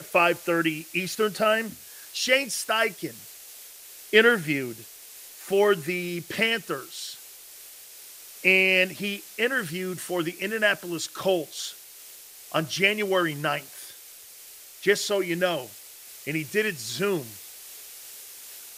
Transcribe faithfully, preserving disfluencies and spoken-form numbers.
five thirty Eastern time. Shane Steichen interviewed for the Panthers, and he interviewed for the Indianapolis Colts on January ninth, just so you know, and he did it Zoom.